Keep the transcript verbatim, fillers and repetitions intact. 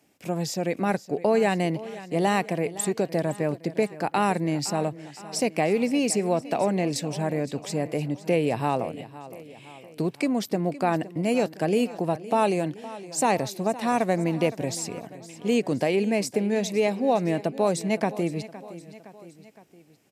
professori Markku Ojanen ja lääkäri-psykoterapeutti Pekka Aarniensalo sekä yli viisi vuotta onnellisuusharjoituksia tehnyt Teija Halonen. Tutkimusten mukaan ne, jotka liikkuvat paljon, sairastuvat harvemmin depressioon. Liikunta ilmeisesti myös vie huomiota pois negatiivisista